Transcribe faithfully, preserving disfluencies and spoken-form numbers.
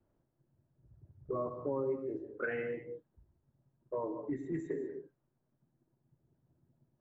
to avoid the spread of diseases.